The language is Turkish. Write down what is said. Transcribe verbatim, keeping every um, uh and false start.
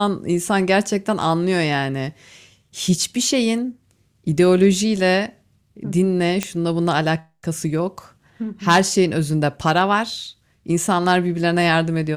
an insan gerçekten anlıyor yani. Hiçbir şeyin ideolojiyle, Hı. dinle, şununla bununla alakası yok. Hı hı. Her şeyin özünde para var. İnsanlar birbirlerine yardım ediyor.